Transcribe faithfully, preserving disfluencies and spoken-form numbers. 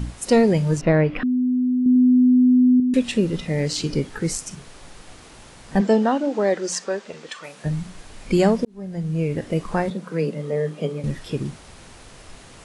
Sterling was very kind. She treated her as she did Christie, and though not a word was spoken between them, the elder women knew that they quite agreed in their opinion of Kitty.